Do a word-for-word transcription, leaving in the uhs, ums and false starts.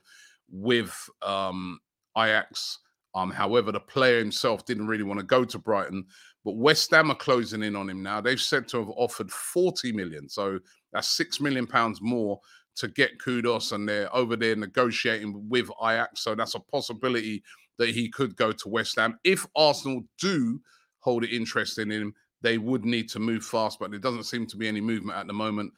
with um, Ajax. Um, however, the player himself didn't really want to go to Brighton, but West Ham are closing in on him now. They've said to have offered forty million, so that's six million pounds more to get Kudus, and they're over there negotiating with Ajax. So that's a possibility that he could go to West Ham. If Arsenal do hold an interest in him, they would need to move fast, but there doesn't seem to be any movement at the moment.